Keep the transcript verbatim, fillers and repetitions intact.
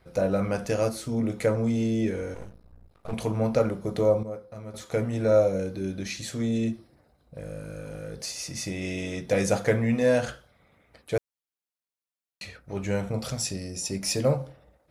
T'as l'Amaterasu, le Kamui, euh, contrôle mental, le Koto Ama- Amatsukami là, euh, de, de Shisui. Euh, c'est, c'est- t'as les arcanes lunaires. Tu vois, pour du un contre un, c'est c'est excellent.